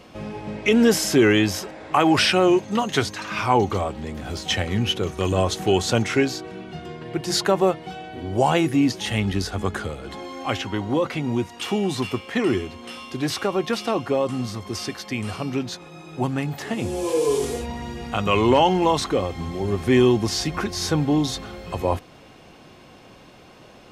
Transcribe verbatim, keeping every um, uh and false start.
In this series, I will show not just how gardening has changed over the last four centuries, but discover why these changes have occurred. I shall be working with tools of the period to discover just how gardens of the sixteen hundreds were maintained. And a long-lost garden will reveal the secret symbols of our